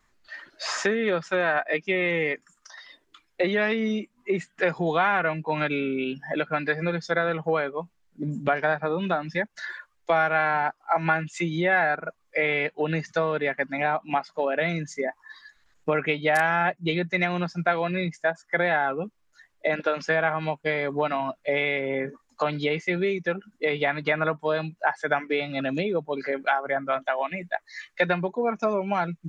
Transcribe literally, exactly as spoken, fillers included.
Sí, o sea, es que ellos ahí este, jugaron con el, lo que van diciendo la historia del juego, valga la redundancia, para amancillar eh, una historia que tenga más coherencia, porque ya, ya ellos tenían unos antagonistas creados, entonces era como que, bueno, eh, con Jace y Victor eh, ya, ya no lo pueden hacer tan bien enemigos porque habrían dos antagonistas, que tampoco hubiera estado mal,